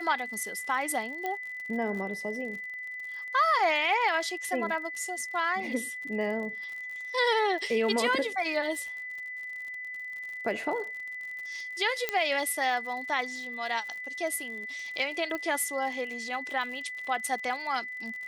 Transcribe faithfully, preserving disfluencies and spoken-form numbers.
mora com seus pais ainda? Não, eu moro sozinho. Ah, é? Eu achei que você Sim. morava com seus pais. Não. E de outra... onde veio essa? Pode falar. De onde veio essa vontade de morar? Porque, assim, eu entendo que a sua religião, pra mim, tipo, pode ser até uma, um